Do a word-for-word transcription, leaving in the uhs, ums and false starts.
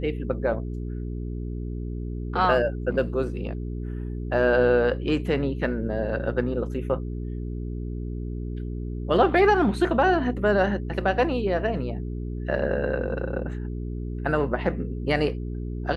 تلاقيه في الباك جراوند. اه فده الجزء يعني. آه ايه تاني كان آه، اغاني لطيفه. والله بعيد عن الموسيقى بقى، هتبقى هتبقى اغاني اغاني يعني. آه انا بحب يعني